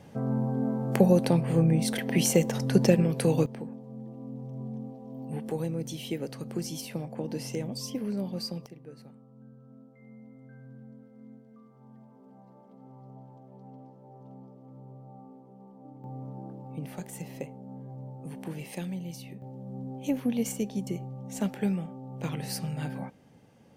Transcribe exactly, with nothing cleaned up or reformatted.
pour autant que vos muscles puissent être totalement au repos. Vous pourrez modifier votre position en cours de séance si vous en ressentez le besoin. Une fois que c'est fait, vous pouvez fermer les yeux et vous laisser guider simplement par le son de ma voix.